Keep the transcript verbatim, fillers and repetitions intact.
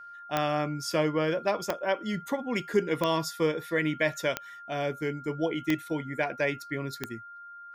Um, so uh, that, that was uh, you probably couldn't have asked for, for any better uh, than, than what he did for you that day, to be honest with you.